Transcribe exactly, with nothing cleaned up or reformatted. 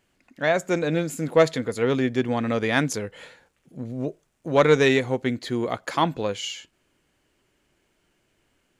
I asked an, an innocent question because I really did want to know the answer. W- what are they hoping to accomplish?